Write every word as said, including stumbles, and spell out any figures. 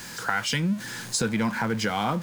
crashing. So if you don't have a job,